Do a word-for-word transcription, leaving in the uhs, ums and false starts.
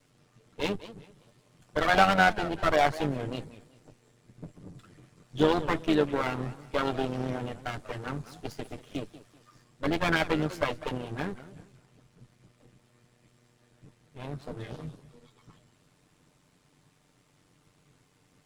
Okay? Pero kailangan natin iparehas yung unit. Joule per kilogram, Kelvin yung unit natin ng specific heat. Balikan natin yung slide kanina. Okay, so there.